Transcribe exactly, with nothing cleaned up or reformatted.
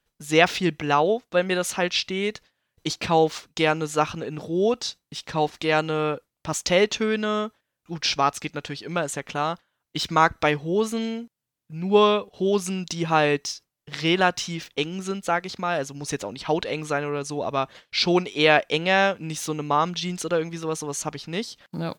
sehr viel Blau, weil mir das halt steht. Ich kaufe gerne Sachen in Rot. Ich kaufe gerne Pastelltöne. Gut, Schwarz geht natürlich immer, ist ja klar. Ich mag bei Hosen nur Hosen, die halt relativ eng sind, sag ich mal. Also muss jetzt auch nicht hauteng sein oder so, aber schon eher enger. Nicht so eine Mom-Jeans oder irgendwie sowas. Sowas habe ich nicht. Ja.